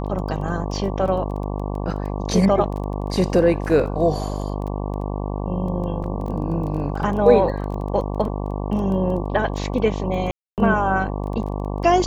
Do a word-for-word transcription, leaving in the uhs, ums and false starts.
頃かな。中トロ。中トロ。中トロ行く。おお。うん。あの、お、お、うん、あ、好きですね。まあ、一回し